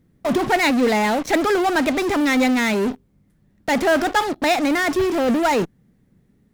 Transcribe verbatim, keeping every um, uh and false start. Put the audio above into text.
ทุกแผนกอยู่แล้วฉันก็รู้ว่ามาร์เก็ตติ้งทำงานยังไงแต่เธอก็ต้องเป๊ะในหน้าที่เธอด้วย